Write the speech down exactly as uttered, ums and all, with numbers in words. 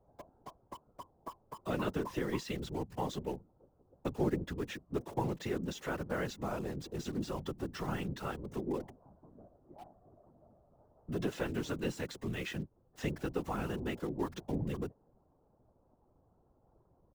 Another theory seems more plausible, according to which the quality of the Stradivarius violins is a result of the drying time of the wood. The defenders of this explanation think that the violin maker worked only with